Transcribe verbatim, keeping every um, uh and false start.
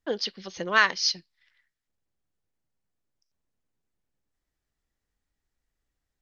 romântico, você não acha?